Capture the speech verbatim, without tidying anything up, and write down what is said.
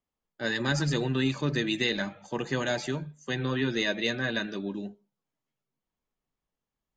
Además el segundo hijo de Videla, Jorge Horacio, fue novio de Adriana Landaburu.